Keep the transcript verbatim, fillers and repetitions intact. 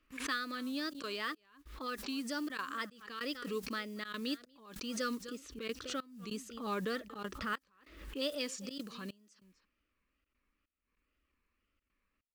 सामान्यतया अटिज्म र आधिकारिक रूपमा नामित अटिज्म स्पेक्ट्रम डिसअर्डर अर्थात् ए एस डी भनिन्छ।